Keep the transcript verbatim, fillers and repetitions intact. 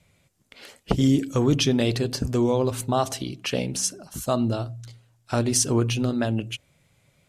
He originated the role of Marty James "Thunder", Early's original manager.